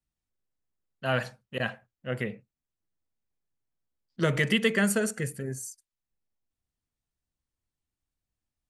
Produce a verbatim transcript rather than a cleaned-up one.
A ver, ya, ok. Lo que a ti te cansa es que estés.